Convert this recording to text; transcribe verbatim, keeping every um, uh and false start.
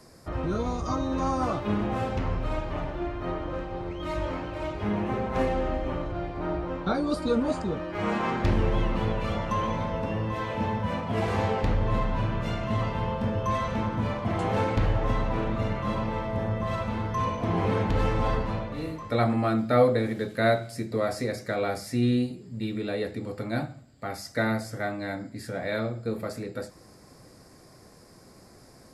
Ya Allah. هاي وصلن وصلن. Telah memantau dari dekat situasi eskalasi di wilayah Timur Tengah pasca serangan Israel ke fasilitas